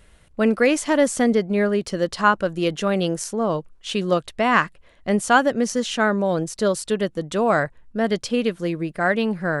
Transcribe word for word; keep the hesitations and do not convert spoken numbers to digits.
When Grace had ascended nearly to the top of the adjoining slope, she looked back and saw that Missus Charmon still stood at the door, meditatively regarding her.